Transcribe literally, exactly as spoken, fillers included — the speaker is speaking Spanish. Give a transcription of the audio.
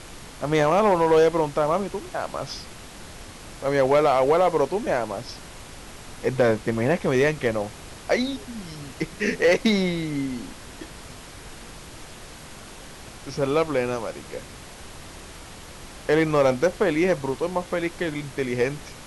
A mi mamá no, no lo voy a preguntar, mami, ¿tú me amas? A mi abuela, abuela, pero tú me amas. ¿Te imaginas que me digan que no? ¡Ay! ¡Ey! Esa es la plena, marica. El ignorante es feliz, el bruto es más feliz que el inteligente.